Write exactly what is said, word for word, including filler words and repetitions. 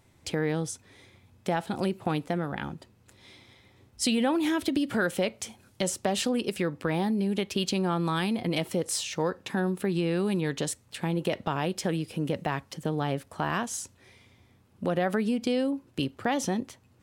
materials, definitely point them around. So you don't have to be perfect, especially if you're brand new to teaching online and if it's short term for you and you're just trying to get by till you can get back to the live class. Whatever you do, be present